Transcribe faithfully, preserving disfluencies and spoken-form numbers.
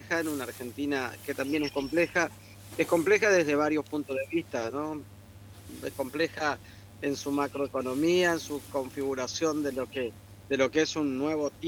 en una Argentina que también es compleja, es compleja desde varios puntos de vista, ¿no? Es compleja en su macroeconomía, en su configuración de lo que, de lo que es un nuevo tipo